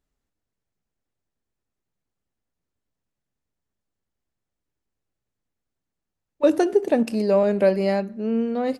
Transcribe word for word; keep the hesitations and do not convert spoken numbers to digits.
Bastante tranquilo, en realidad. No es